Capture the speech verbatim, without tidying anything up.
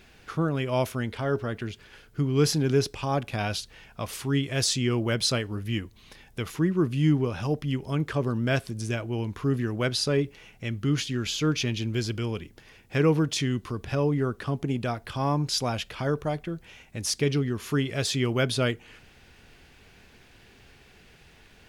currently offering chiropractors who listen to this podcast a free S E O website review. The free review will help you uncover methods that will improve your website and boost your search engine visibility. Head over to propel your company dot com slash chiropractor and schedule your free S E O website.